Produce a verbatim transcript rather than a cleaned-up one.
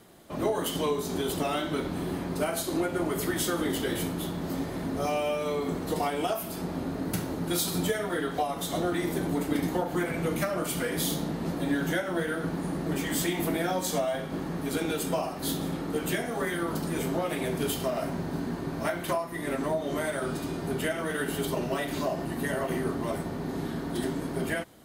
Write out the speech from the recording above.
Door is closed at this time, but that's the window with three serving stations. Uh, to my left, this is the generator box underneath it, which we incorporated into a counter space. And your generator, which you've seen from the outside, is in this box. The generator is running at this time. I'm talking in a normal manner. The generator is just a light hum. You can't hardly hear it running. The, the gen